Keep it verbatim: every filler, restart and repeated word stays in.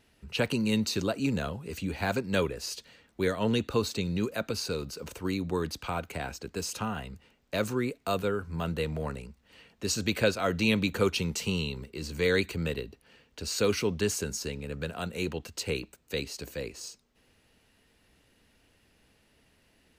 Checking in to let you know, if you haven't noticed, we are only posting new episodes of Three Words Podcast at this time every other Monday morning. This is because our D M B coaching team is very committed to social distancing and have been unable to tape face-to-face.